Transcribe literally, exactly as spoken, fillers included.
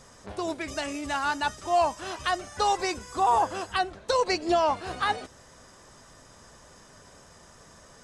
Tubig na hinahanap ko! Ang tubig ko! Ang tubig nyo! Ang